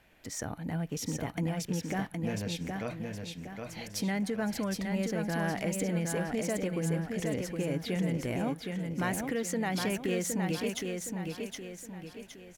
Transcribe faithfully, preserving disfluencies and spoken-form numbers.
나가겠습니다. 안녕하십니까? 안녕하십니까? 안녕하십니까? 자, 지난주 방송을 통해 저희가 에스엔에스에 회자되고 있는 글을 소개해드렸는데요. 마스크를 쓴 아시아계의 승객이